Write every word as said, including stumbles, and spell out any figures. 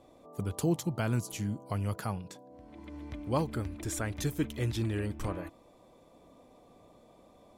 for the total balance due on your account. Welcome to Scientific Engineering Product.